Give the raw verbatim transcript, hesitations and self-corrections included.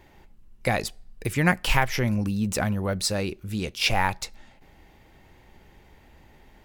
Guys, if you're not capturing leads on your website via chat,